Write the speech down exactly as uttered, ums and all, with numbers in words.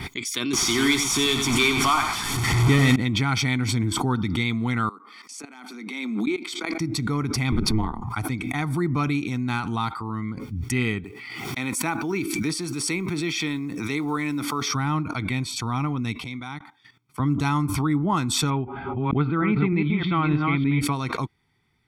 extend the series to, to game five. Yeah, and, and Josh Anderson, who scored the game winner, said after the game, we expected to go to Tampa tomorrow. I think everybody in that locker room did. And it's that belief. This is the same position they were in in the first round against Toronto when they came back from down three one. So was there anything that you saw in this game that you felt like, okay,